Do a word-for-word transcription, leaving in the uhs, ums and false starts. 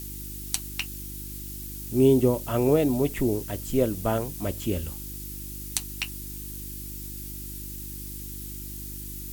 Ng'injo ang'wen mochung' achiel bang' machielo.